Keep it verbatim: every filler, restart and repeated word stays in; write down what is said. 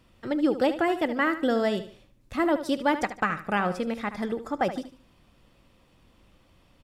มันอยู่ใกล้ๆกันมากเลยถ้าเราคิดว่าจากปากเราใช่ไหมคะทะลุเข้าไปที่